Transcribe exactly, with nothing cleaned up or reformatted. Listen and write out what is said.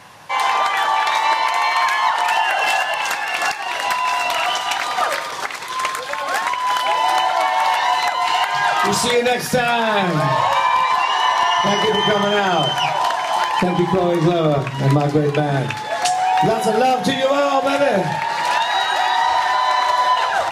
We'll see you next time. Thank you for coming out. Thank you, Chloe Glover and my great band. Lots of love to you all, baby.